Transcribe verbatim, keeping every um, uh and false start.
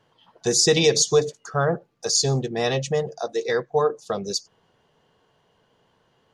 The City of Swift Current assumed management of the airport from this point.